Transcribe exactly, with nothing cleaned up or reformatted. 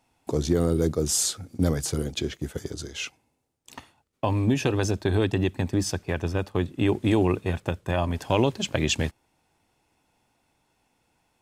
az jelenleg az nem egy szerencsés kifejezés. A műsorvezető hölgy egyébként visszakérdezett, hogy jól értette, amit hallott, és megismét.